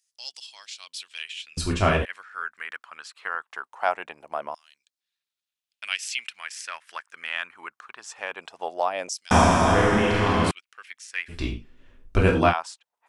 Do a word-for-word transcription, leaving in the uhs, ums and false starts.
All the harsh observations which I had ever heard made upon his character crowded into my mind, and I seemed to myself like the man who would put his head into the lion's mouth with perfect safety, but at last